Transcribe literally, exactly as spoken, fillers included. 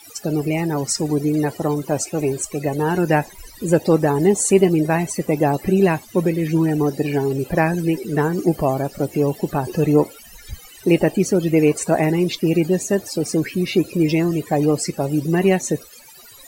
ustanovljena Osvobodilna fronta slovenskega naroda, zato danes, sedemindvajsetega aprila, obeležujemo državni praznik dan upora proti okupatorju. Leta tisoč devetsto enainštirideset so se v hiši književnika Josipa Vidmarja